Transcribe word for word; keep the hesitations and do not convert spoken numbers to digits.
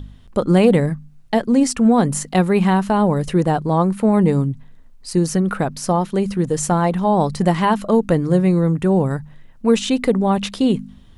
But later, at least once every half hour through that long forenoon, Susan crept softly through the side hall to the half-open living room door where she could watch Keith